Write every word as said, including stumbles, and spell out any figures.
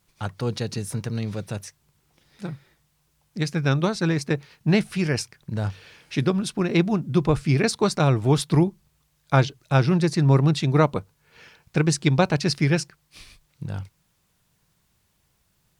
a tot ceea ce suntem noi învățați. Da. Este de îndoasele, este nefiresc. Da. Și Domnul spune, ei bun, după firescul ăsta al vostru, aj- ajungeți în mormânt și în groapă. Trebuie schimbat acest firesc. Da.